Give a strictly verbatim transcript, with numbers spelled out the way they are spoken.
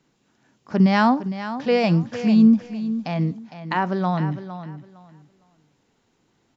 Cornell, Clear and Clean, and Avalon.